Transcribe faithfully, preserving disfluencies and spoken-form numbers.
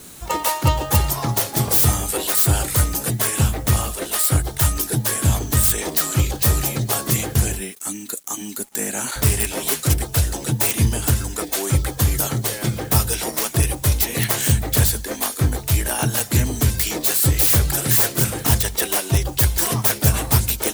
अंग अंग तेरा तेरे लिए कुछ भी कर लूंगा, तेरी मैं हर लूंगा कोई भी पीड़ा। पागल हुआ तेरे पीछे जैसे दिमाग में कीड़ा लगे, मीठी जैसे शक्कर शक्कर। आजा चला ले चक्कर चक्कर, बाकी के